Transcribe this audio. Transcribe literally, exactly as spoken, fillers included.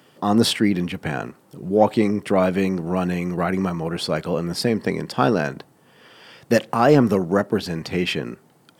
on the street in Japan, walking, driving, running, riding my motorcycle, and the same thing in Thailand, that I am the representation